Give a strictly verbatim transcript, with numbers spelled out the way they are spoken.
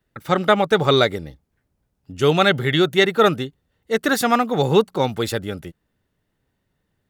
ପ୍ଲାଟଫର୍ମଟା ମତେ ଭଲ ଲାଗେନି । ଯୋଉମାନେ ଭିଡିଓ ତିଆରି କରନ୍ତି, ଏଥିରେ ସେମାନଙ୍କୁ ବହୁତ କମ୍ ପଇସା ଦିଅନ୍ତି ।